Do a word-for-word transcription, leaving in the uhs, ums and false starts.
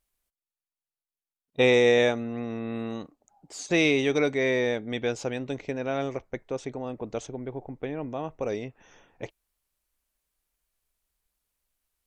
Eh, mm, sí, yo creo que mi pensamiento en general al respecto, así como de encontrarse con viejos compañeros, va más por ahí.